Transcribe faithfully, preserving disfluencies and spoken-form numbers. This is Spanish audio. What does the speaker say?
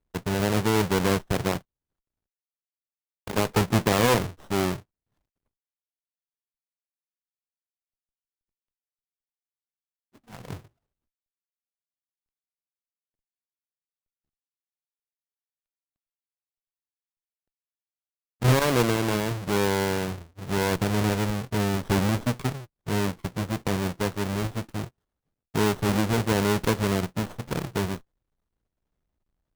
Tengo ganas de volverlo a descargar. Para computador, sí. No, no, no, no. Yo, yo también hago, eh, soy músico, me dedico principalmente a hacer música. Eh, soy licenciado en educación artística, entonces